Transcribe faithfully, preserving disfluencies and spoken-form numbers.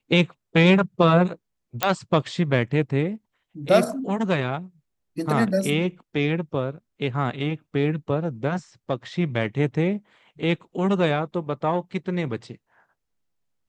एक पेड़ पर दस पक्षी बैठे थे, दस? एक उड़ गया। कितने, हाँ, दस? एक पेड़ पर ए, हाँ, एक पेड़ पर दस पक्षी बैठे थे, एक उड़ गया, तो बताओ कितने बचे।